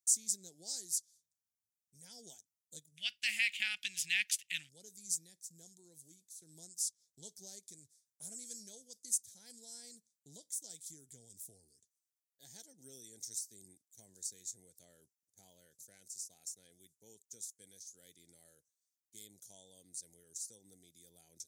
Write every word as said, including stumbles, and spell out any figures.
season that was. Now what? Like, what the heck happens next, and what do these next number of weeks or months look like? And I don't even know what this timeline looks like here going forward. I had a really interesting conversation with our pal Eric Francis last night. We'd both just finished writing our game columns, and we were still in the media lounge